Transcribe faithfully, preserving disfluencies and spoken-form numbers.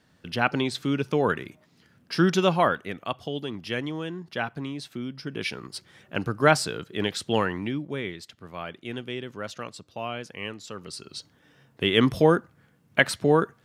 The Japanese Food Authority, true to the heart in upholding genuine Japanese food traditions and progressive in exploring new ways to provide innovative restaurant supplies and services. They import, export,